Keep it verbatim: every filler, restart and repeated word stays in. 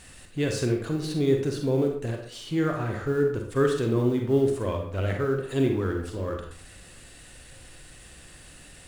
Yes, and it comes to me at this moment that here I heard the first and only bullfrog that I heard anywhere in Florida.